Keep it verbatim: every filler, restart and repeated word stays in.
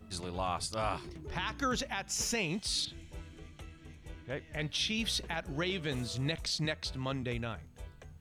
easily lost. Ah. Packers at Saints. Okay, and Chiefs at Ravens next next Monday night.